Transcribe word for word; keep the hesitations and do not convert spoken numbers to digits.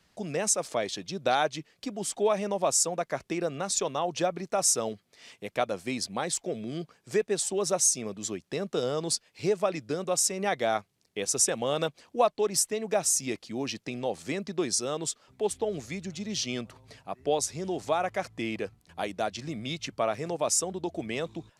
nessa faixa de idade que buscou a renovação da Carteira Nacional de Habilitação. É cada vez mais comum ver pessoas acima dos oitenta anos revalidando a C N H. Essa semana, o ator Estênio Garcia, que hoje tem noventa e dois anos, postou um vídeo dirigindo, após renovar a carteira. A idade limite para a renovação do documento